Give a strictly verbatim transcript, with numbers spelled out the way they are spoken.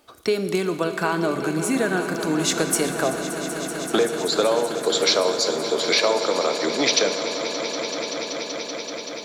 V tem delu Balkana organizirana katoliška cerkev. Lep pozdrav poslušalcem in poslušalkam Radio Ognjišče.